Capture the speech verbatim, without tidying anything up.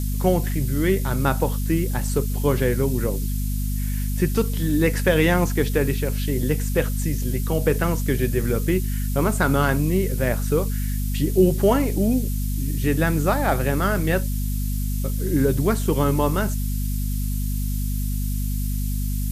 contribué à m'apporter à ce projet-là aujourd'hui. C'est toute l'expérience que j'étais allé chercher, l'expertise, les compétences que j'ai développées. Vraiment, ça m'a amené vers ça. Puis au point où j'ai de la misère à vraiment mettre le doigt sur un moment